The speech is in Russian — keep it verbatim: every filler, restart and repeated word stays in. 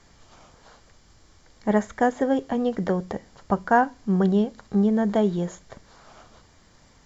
рассказывай анекдоты пока мне не надоест